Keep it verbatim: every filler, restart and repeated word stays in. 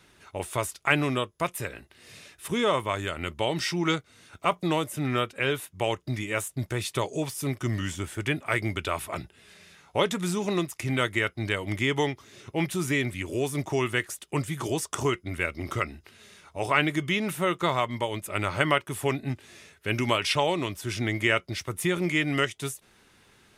auf fast hundert Parzellen. Früher war hier eine Baumschule. Ab neunzehnhundertelf bauten die ersten Pächter Obst und Gemüse für den Eigenbedarf an. Heute besuchen uns Kindergärten der Umgebung, um zu sehen, wie Rosenkohl wächst und wie groß Kröten werden können. Auch einige Bienenvölker haben bei uns eine Heimat gefunden. Wenn du mal schauen und zwischen den Gärten spazieren gehen möchtest,